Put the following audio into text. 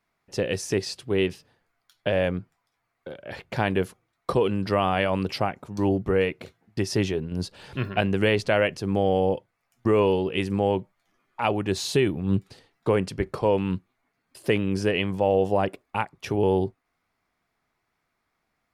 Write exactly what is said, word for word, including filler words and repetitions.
to assist with um, kind of cut and dry on the track rule break decisions, mm-hmm. and the race director more role is more, I would assume, going to become things that involve like actual